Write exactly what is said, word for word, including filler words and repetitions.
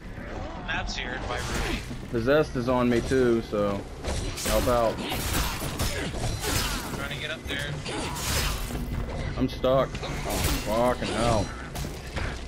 Matt's here by Ruby. Possessed is on me too, so help out. I'm trying to get up there. I'm stuck. Oh, fucking hell.